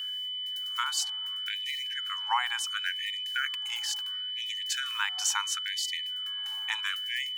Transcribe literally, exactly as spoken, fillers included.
First, a leading group of riders are now heading back east on the return leg to San Sebastian. In their way,